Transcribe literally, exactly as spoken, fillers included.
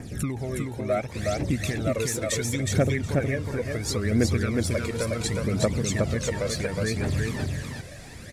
flujo vehicular y que la restricción de un carril, por ejemplo, pues obviamente ya me está quitando el cincuenta por ciento de capacidad de